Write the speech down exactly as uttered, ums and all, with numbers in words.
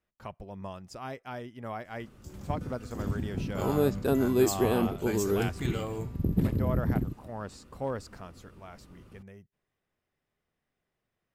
couple of months. I, I you know, I, I talked about this on my radio show. Almost done the loop uh, round last week. My daughter had her chorus chorus concert last week, and they